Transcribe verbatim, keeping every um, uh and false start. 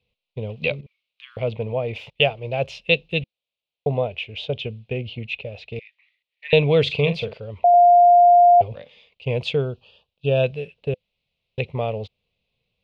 you know, yep. their husband, wife. Yeah, I mean, that's it. It's so much. There's such a big, huge cascade. And where's cancer occur? You know, right. Cancer, yeah, the, the genetic models